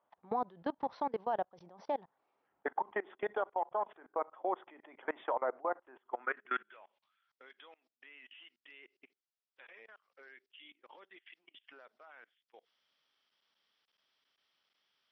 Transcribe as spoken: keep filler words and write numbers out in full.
moins de deux pour cent des voix à la présidentielle. Écoutez, ce qui est important, c'est pas trop ce qui est écrit sur la boîte, c'est ce qu'on met dedans. Euh, donc des idées claires euh, qui redéfinissent la base pour